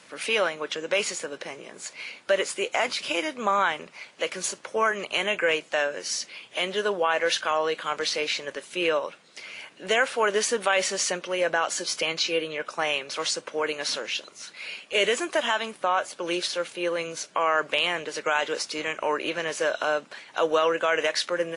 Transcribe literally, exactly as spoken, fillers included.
for feeling, which are the basis of opinions. But it's the educated mind that can support and integrate those into the wider scholarly conversation of the field. Therefore, this advice is simply about substantiating your claims or supporting assertions. It isn't that having thoughts, beliefs, or feelings are banned as a graduate student or even as a, a, a well-regarded expert in